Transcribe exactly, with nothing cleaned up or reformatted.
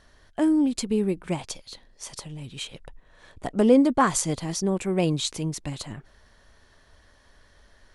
"Only to be regretted," said her ladyship, "that Belinda Bassett has not arranged things better."